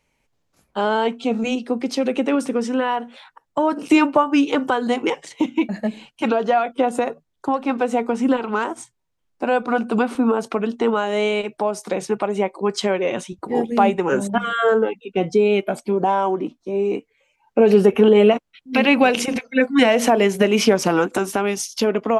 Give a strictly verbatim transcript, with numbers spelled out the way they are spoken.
Ay, qué rico, qué chévere que te guste cocinar. Un tiempo a mí en pandemia que no hallaba qué hacer, como que empecé a cocinar más, pero de pronto me fui más por el tema de postres, me parecía como chévere, así Qué como pay de rico. manzana, que galletas, que brownie, que rollos de canela, pero igual siento que la comida de sal es deliciosa, ¿no? Entonces también es chévere